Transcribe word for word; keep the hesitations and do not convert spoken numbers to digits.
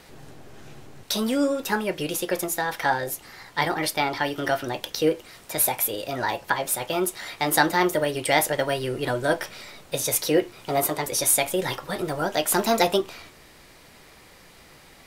Can you tell me your beauty secrets and stuff? Cause I don't understand how you can go from like cute to sexy in like five seconds. And sometimes the way you dress or the way you, you know, look is just cute. And then sometimes it's just sexy. Like what in the world? Like sometimes I think